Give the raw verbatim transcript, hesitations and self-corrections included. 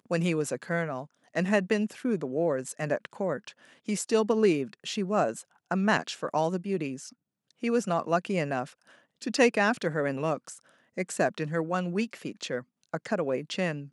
When he was a colonel and had been through the wars and at court, he still believed she was a match for all the beauties. He was not lucky enough to take after her in looks, except in her one weak feature, a cutaway chin.